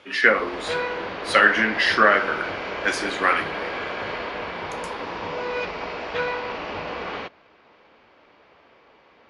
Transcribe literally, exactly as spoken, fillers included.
He chose Sergeant Shriver as his running mate.